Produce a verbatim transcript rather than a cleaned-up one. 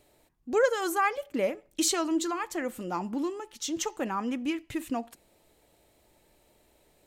Burada özellikle işe alımcılar tarafından bulunmak için çok önemli bir püf noktası